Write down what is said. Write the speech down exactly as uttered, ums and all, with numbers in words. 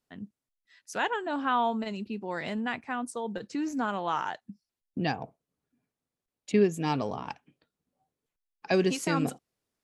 So I don't know how many people were in that council, but two is not a lot. No, two is not a lot. I would he assume sounds